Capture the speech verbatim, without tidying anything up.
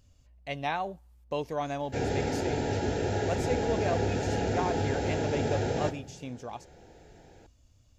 And now, both are on M L B's biggest stage. Let's take a look at how each team got here and the makeup of each team's roster.